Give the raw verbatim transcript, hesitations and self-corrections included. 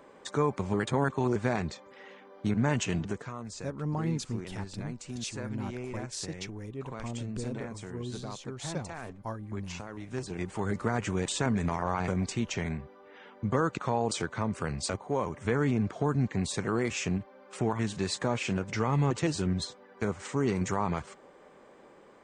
Scope of a rhetorical event. You mentioned the concept. That reminds me, Captain, that you are not quite situated upon a bed of roses yourself, are you which not? I revisited for a graduate seminar I am teaching. Burke called circumference a, quote, very important consideration for his discussion of dramatisms, of freeing drama.